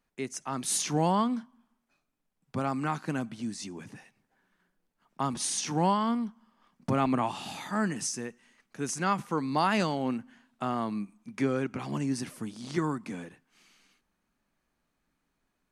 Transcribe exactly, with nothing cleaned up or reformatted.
It's I'm strong, but I'm not going to abuse you with it. I'm strong, but I'm going to harness it because it's not for my own um, good, but I want to use it for your good.